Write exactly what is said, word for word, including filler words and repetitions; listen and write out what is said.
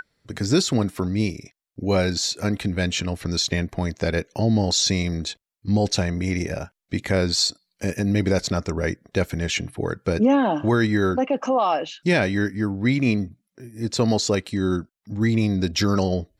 because this one for me was unconventional from the standpoint that it almost seemed multimedia, because, and maybe that's not the right definition for it, but yeah, where you're like a collage. Yeah. You're, you're reading, it's almost like you're reading the journal